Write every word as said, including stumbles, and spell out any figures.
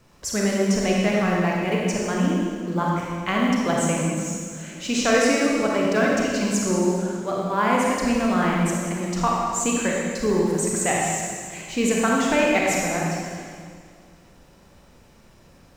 Swimming to make their home magnetic to money, luck and blessings. She shows you what they don't teach in school, what lies between the lines, and your top secret tool for success. She's a feng shui expert